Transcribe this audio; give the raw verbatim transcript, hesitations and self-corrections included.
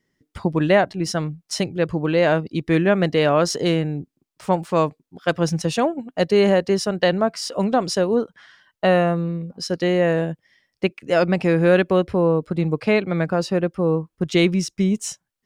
populært, ligesom ting bliver populære i bølger, men det er også en form for repræsentation af det her, det er sådan Danmarks ungdom ser ud. Um, så det, det, man kan jo høre det både på, på din vokal, men man kan også høre det på, på J V's beats.